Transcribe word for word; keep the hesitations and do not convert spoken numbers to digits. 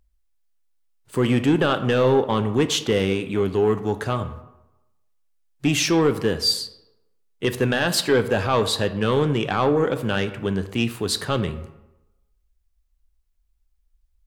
For you do not know on which day your Lord will come. Be sure of this. If the master of the house had known the hour of night when the thief was coming,